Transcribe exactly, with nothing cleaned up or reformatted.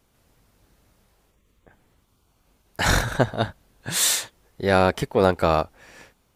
いやー、結構なんか、